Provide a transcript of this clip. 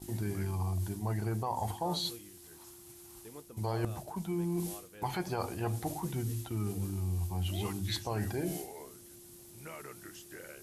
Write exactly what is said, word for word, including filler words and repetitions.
des, euh, des Maghrébins en France, bah, il y a beaucoup de... En fait, il y a, il y a beaucoup de, de, bah, je veux dire, de disparités.